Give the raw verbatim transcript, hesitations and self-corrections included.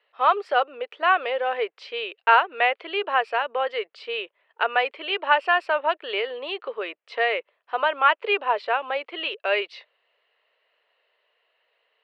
हमसभ मिथिलामे रहैत छी आ मैथिली भाषा बजैत छी आ मैथिली भाषा सभक लेल नीक होइत छै। हमर मातृभाषा मैथिली अछि।